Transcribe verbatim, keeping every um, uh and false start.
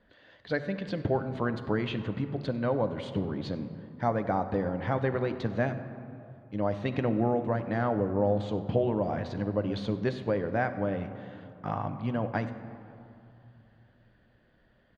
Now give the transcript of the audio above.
Because I think it's important for inspiration for people to know other stories and how they got there and how they relate to them. You know, I think in a world right now where we're all so polarized and everybody is so this way or that way, um, you know, I